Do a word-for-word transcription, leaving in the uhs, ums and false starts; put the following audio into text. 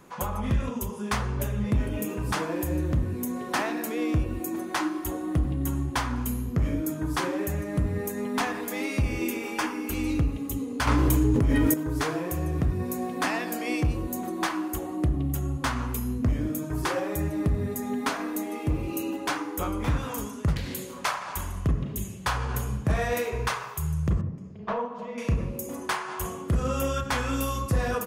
My music and music and me. Music and me. Music and me. Music and me. My music. Hey, O G.